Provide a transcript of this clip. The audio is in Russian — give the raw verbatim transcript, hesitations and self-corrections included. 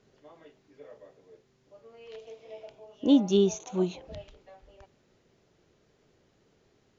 не действуй